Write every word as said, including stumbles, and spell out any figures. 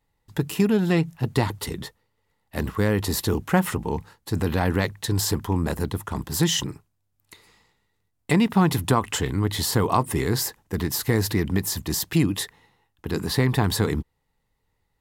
peculiarly adapted, and where it is still preferable to the direct and simple method of composition. Any point of doctrine which is so obvious that it scarcely admits of dispute, but at the same time so